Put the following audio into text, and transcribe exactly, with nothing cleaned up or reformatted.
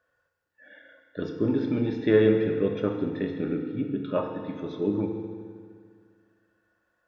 Das Bundesministerium für Wirtschaft und Technologie betrachtet die Versorgung